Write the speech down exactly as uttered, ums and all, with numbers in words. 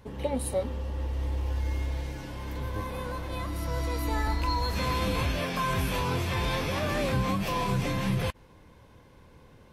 Mutlu musun?